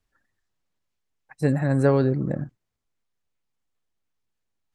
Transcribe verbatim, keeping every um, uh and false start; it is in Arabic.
بحيث ان احنا نزود ال...